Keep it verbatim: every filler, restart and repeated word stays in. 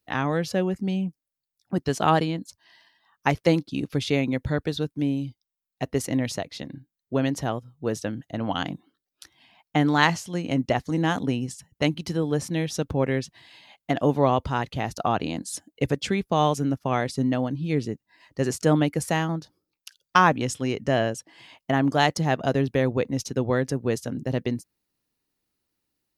hour or so with me, with this audience. I thank you for sharing your purpose with me at this intersection, women's health, wisdom, and wine. And lastly, and definitely not least, thank you to the listeners, supporters, and overall podcast audience. If a tree falls in the forest and no one hears it, does it still make a sound? Obviously it does. And I'm glad to have others bear witness to the words of wisdom that have been